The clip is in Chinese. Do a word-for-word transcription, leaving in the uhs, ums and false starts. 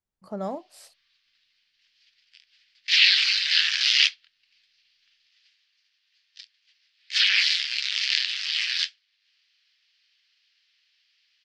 可能